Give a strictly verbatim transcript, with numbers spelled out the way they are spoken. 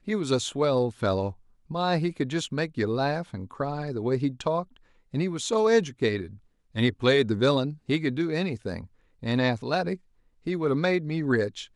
He was a swell fellow. My, he could just make you laugh and cry the way he talked, and he was so educated. And he played the villain. He could do anything. And athletic, he would have made me rich.